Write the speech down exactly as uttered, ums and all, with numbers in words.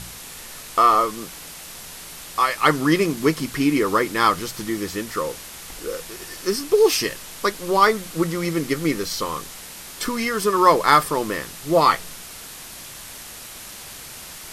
Um, I, I'm reading Wikipedia right now just to do this intro. Uh, this is bullshit. Like, why would you even give me this song? Two years in a row, Afro Man. Why?